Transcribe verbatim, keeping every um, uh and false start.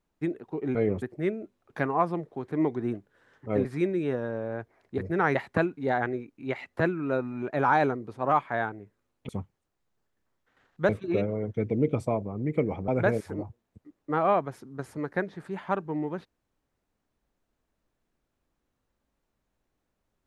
ايوه الاثنين كانوا اعظم قوتين موجودين. ايوه الذين ي... ايوه الاثنين هيحتل يعني يحتل العالم بصراحة يعني. صح. بس كانت ايه كانت امريكا صعبه، امريكا لوحدها هي بس لوحدها. ما اه بس بس ما كانش في حرب مباشرة